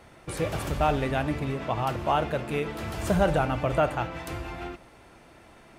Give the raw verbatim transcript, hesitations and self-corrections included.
उसे अस्पताल ले जाने के लिए पहाड़ पार करके शहर जाना पड़ता था।